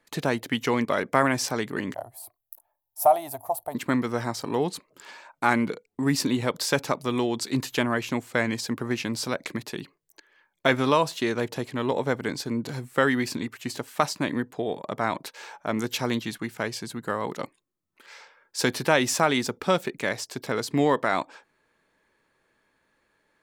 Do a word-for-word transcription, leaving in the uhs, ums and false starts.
Today to be joined by Baroness Sally Greengose. Sally is a crossbench member of the House of Lords and recently helped set up the Lords Intergenerational Fairness and Provision Select Committee. Over the last year, they've taken a lot of evidence and have very recently produced a fascinating report about um, the challenges we face as we grow older. So today, Sally is a perfect guest to tell us more about